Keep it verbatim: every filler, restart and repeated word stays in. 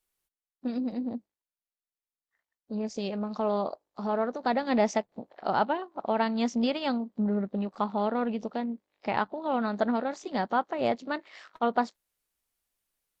Mhm mhm mhm. Iya sih, emang kalau horor tuh kadang ada sek eee, apa, orangnya sendiri yang bener-bener penyuka horor gitu kan. Kayak aku kalau nonton horor sih nggak apa-apa ya, cuman kalau pas